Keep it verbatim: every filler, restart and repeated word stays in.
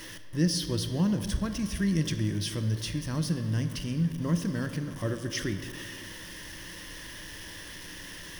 This was one of twenty-three interviews from the two thousand nineteen North American Art of Retreat.